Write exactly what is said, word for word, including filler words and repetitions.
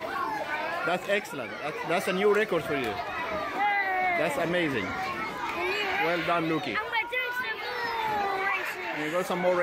That's excellent. That's, that's a new record for you. That's amazing. Well done, Luki. And we got some more